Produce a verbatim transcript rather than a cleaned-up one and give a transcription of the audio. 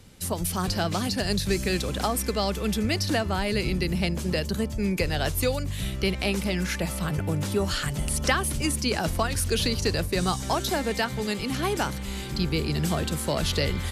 Vom Vater weiterentwickelt und ausgebaut und mittlerweile in den Händen der dritten Generation, den Enkeln Stefan und Johannes. Das ist die Erfolgsgeschichte der Firma Otter Bedachungen in Haibach, die wir Ihnen heute vorstellen.